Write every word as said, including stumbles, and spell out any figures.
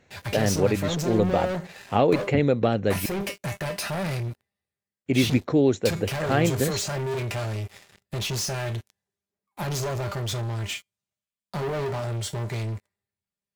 and what it is all about. How it came about that I think at that time it is because that the Kelly, kindness. It was her first time meeting Kelly, and she said, "I just love Ekram so much. I worry about him smoking.